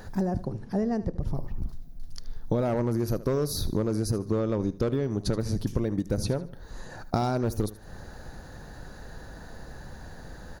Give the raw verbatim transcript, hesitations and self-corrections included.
Alarcón. Adelante, por favor. Hola, buenos días a todos, buenos días a todo el auditorio y muchas gracias aquí por la invitación a nuestros